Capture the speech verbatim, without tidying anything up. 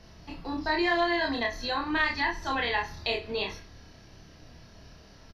Un periodo de dominación maya sobre las etnias.